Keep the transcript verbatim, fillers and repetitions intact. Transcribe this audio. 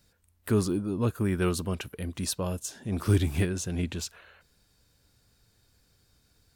goes, luckily there was a bunch of empty spots, including his, and he just